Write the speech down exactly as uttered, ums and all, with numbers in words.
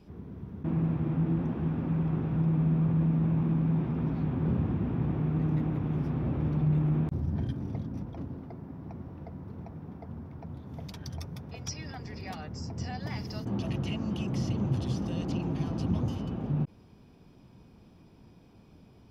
In two hundred yards, turn left on... Get a ten gig SIM for just thirteen pounds a month.